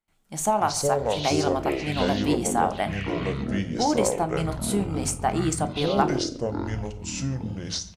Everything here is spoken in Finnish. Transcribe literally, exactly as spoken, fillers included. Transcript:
ja salassa sinä ilmoitat minulle viisauden. Puhdista minut synnistä, Iisopilla.